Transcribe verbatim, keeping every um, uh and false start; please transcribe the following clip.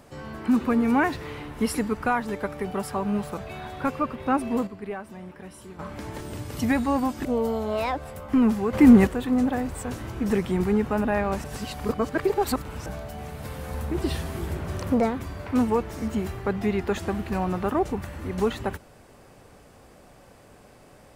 Ну, понимаешь, если бы каждый, как ты, бросал мусор, как вокруг нас было бы грязно и некрасиво. Тебе было бы... Нет. Ну вот, и мне тоже не нравится. И другим бы не понравилось. Видишь? Да. Ну вот, иди, подбери то, что выкинула на дорогу, и больше так...